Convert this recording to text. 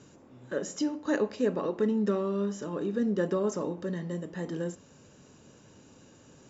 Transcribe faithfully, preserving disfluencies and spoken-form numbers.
uh, still quite okay about opening doors, or even the doors are open and then the peddlers